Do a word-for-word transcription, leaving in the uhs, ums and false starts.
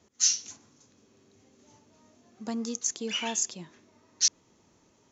бандитские хаски